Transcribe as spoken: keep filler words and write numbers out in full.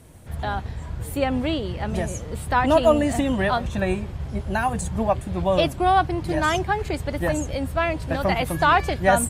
Uh, Siem Reap, I mean, yes. starting... Not only Siem Reap, uh, actually, it, now it's grew up to the world. It's grown up into yes. nine countries, but it's yes. in, inspiring to know that it started from, yes.